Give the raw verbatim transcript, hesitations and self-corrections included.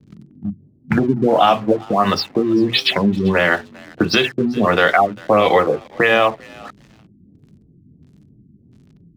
visible objects on the stage changing their position or their alpha or their scale.